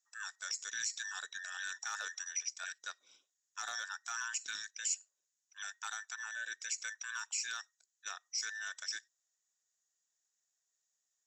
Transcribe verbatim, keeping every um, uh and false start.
tästä riskimarginaalien vähentämisestä, että rahoitetaan kehitys parantamaan yritysten tuloksia ja sen myötä sitten